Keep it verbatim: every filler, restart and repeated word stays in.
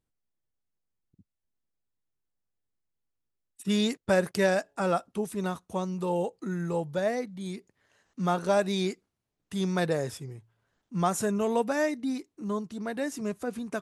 Sì, perché allora, tu fino a quando lo vedi, magari ti immedesimi, ma se non lo vedi, non ti immedesimi e fai finta